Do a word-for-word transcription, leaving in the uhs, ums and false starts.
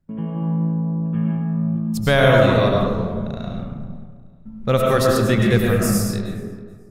It's barely audible. Uh, but of course, it's a big difference